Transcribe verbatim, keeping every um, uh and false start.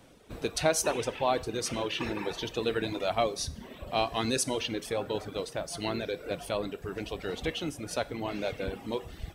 The test that was applied to this motion and was just delivered into the House, uh, on this motion it failed both of those tests. One that it that fell into provincial jurisdictions, and the second one that the mo